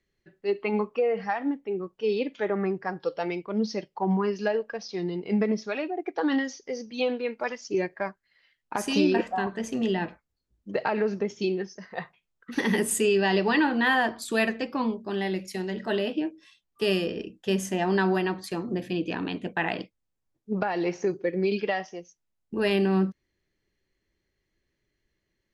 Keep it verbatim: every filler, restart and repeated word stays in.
Te tengo que dejar, me tengo que ir, pero me encantó también conocer cómo es la educación en, en Venezuela y ver que también es, es bien, bien parecida acá, Sí, aquí a, bastante similar. a los vecinos. Sí, vale. Bueno, nada, suerte con, con la elección del colegio, que, que sea una buena opción definitivamente para él. Vale, súper, mil gracias. Bueno,